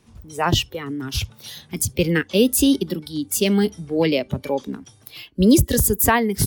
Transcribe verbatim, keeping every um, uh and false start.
за шпионаж. А теперь на эти и другие темы более подробно. Министр социальных